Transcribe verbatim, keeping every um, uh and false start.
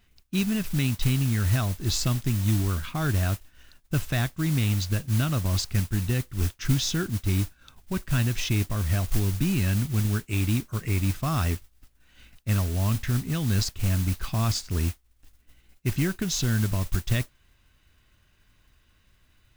Even if maintaining your health is something you work hard at, the fact remains that none of us can predict with true certainty what kind of shape our health will be in when we're eighty or eighty-five. And a long-term illness can be costly. If you're concerned about protecting